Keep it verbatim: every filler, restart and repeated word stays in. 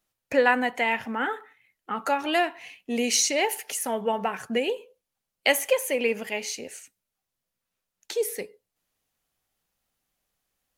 planétairement, encore là, les chiffres qui sont bombardés, est-ce que c'est les vrais chiffres? Qui sait?